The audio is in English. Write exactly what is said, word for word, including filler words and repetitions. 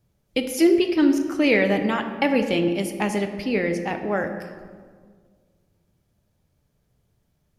It soon becomes clear that not everything is as it appears at work.